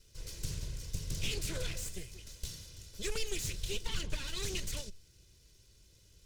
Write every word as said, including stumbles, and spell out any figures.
Interesting. You mean we should keep on battling until